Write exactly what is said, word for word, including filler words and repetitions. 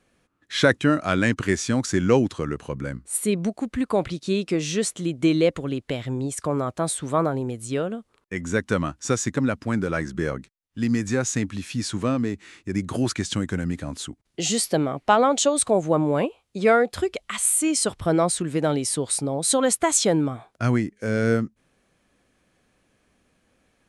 Chacun a l'impression que c'est l'autre le problème. C'est beaucoup plus compliqué que juste les délais pour les permis, ce qu'on entend souvent dans les médias, là. Exactement. Ça, c'est comme la pointe de l'iceberg. Les médias simplifient souvent, mais il y a des grosses questions économiques en dessous. Justement, parlant de choses qu'on voit moins, il y a un truc assez surprenant soulevé dans les sources, non? Sur le stationnement. Ah oui, euh...